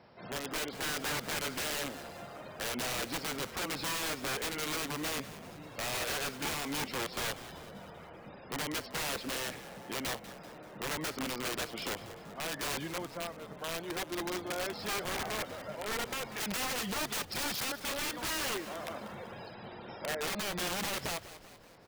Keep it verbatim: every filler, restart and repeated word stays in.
One of the greatest fans out there this game, and uh, just as a privilege he is to enter the league with me, uh, it's beyond mutual, so we're going to miss Flash, man. You know, we're going to miss him in this league, that's for sure. All right, guys, you know what time it is, Brian. You helped it with last year. Hold up. Hold up. And now you get two shirts in one day. All right, come on, man. One more time.